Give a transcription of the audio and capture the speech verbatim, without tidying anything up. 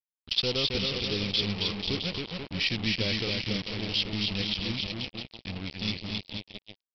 Set up and updating some of our equipment. We should be back up to full speed next week, and we thank you.